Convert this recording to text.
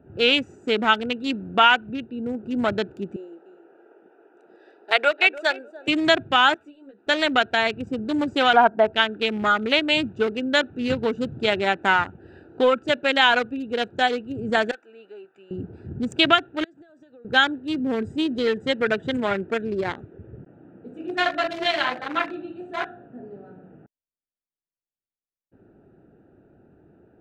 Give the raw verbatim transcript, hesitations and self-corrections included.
S से भागने की बाद भी टीनू की मदद की थी। एडवोकेट सतिंदर पाल सिंह मित्तल ने बताया कि सिद्धू मूसेवाला हत्याकांड के मामले में जोगिंदर पीओ घोषित किया गया था। कोर्ट से पहले आरोपी की गिरफ्तारी की इजाजत ली गई थी, जिसके बाद पुलिस ने उसे गुड़गांव की भोंडसी जेल से प्रोडक्शन वारंट पर लिया। इसी के साथ बने रहे राजनामा टीवी के साथ।